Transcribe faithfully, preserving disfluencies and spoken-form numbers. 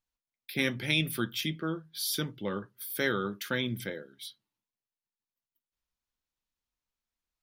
Campaign for cheaper, simpler, fairer train fares.